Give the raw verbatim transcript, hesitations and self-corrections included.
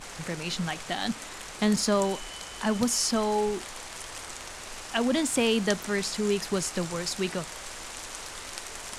information like that. And so I was so, I wouldn't say the first two weeks was the worst week of